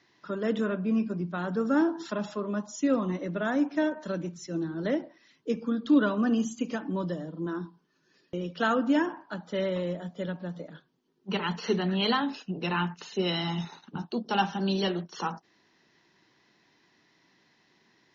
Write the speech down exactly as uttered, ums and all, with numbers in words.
Collegio Rabbinico di Padova, fra formazione ebraica tradizionale e cultura umanistica moderna. E Claudia, a te, a te la platea. Grazie Daniela, grazie a tutta la famiglia Luzzatto.